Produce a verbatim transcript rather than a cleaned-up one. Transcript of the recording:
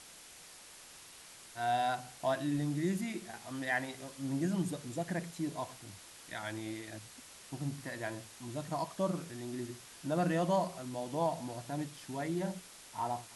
آه هو الانجليزي يعني الانجليزي مذا- مذاكره كتير اكتر يعني. ممكن ت- يعني مذاكره اكتر الانجليزي. انما الرياضه الموضوع معتمد شويه على